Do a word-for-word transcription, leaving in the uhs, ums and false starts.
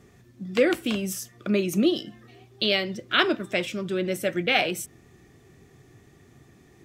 their fees amaze me. And I'm a professional doing this every day.